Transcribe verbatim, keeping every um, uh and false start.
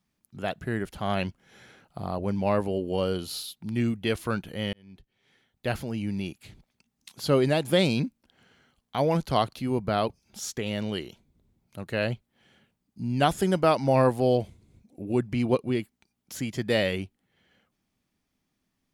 that period of time uh, when Marvel was new, different, and definitely unique. So in that vein, I want to talk to you about Stan Lee, okay? Nothing about Marvel would be what we see today